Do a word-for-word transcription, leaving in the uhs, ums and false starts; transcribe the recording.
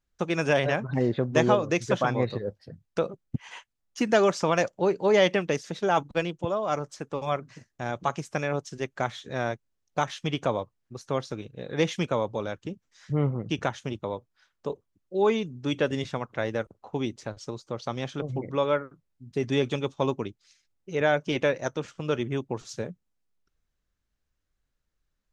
তো কিনা যায় না, ভাই এসব বললে দেখাও দেখছো পানি সম্ভবত। এসে যাচ্ছে। তো চিন্তা করছো মানে ওই ওই আইটেমটা স্পেশালি আফগানি পোলাও আর হচ্ছে তোমার আহ, পাকিস্তানের হচ্ছে যে কাশ আহ, কাশ্মীরি কাবাব, বুঝতে পারছো কি, রেশমি কাবাব বলে আর কি, হুম হুম। কি কাশ্মীরি কাবাব। তো ওই দুইটা জিনিস আমার ট্রাই দেওয়ার খুবই ইচ্ছা আছে, বুঝতে পারছো। আমি আসলে ফুড হ্যাঁ, ব্লগার যে দুই একজনকে ফলো করি, এরা আর কি এটা এত সুন্দর রিভিউ করছে।